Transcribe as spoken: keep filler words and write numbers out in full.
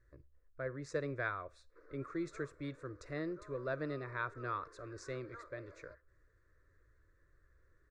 by resetting valves, increased her speed from ten to eleven and a half knots on the same expenditure.